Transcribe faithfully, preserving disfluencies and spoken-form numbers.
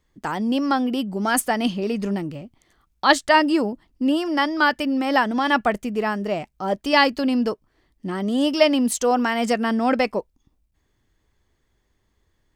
ಅಂತ ನಿಮ್ ಅಂಗ್ಡಿ ಗುಮಾಸ್ತನೇ ಹೇಳಿದ್ರು ನಂಗೆ. ಅಷ್ಟಾಗ್ಯೂ ನೀವ್ ನನ್ ಮಾತಿನ್ಮೇಲ್ ಅನುಮಾನ ಪಡ್ತಿದೀರ ಅಂದ್ರೆ ಅತಿ ಆಯ್ತು ನಿಮ್ದು. ನಾನೀಗ್ಲೇ ನಿಮ್ ಸ್ಟೋರ್ ಮ್ಯಾನೇಜರ್‌ನ ನೋಡ್ಬೇಕು.